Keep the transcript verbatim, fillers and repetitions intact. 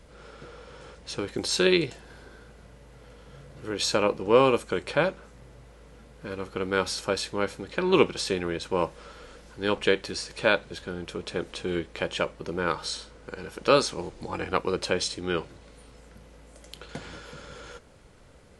So we can see I've already set up the world. I've got a cat and I've got a mouse facing away from the cat, a little bit of scenery as well. And the object is the cat is going to attempt to catch up with the mouse, and if it does, well, it might end up with a tasty meal.